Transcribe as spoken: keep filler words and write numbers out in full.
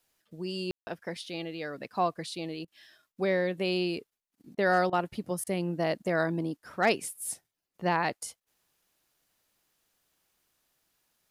weave of Christianity, or what they call Christianity, where they there are a lot of people saying that there are many Christs, that